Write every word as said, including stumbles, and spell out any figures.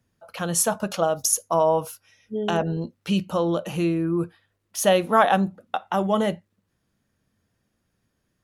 kind of supper clubs of mm. um, people who say, right, I'm, I want to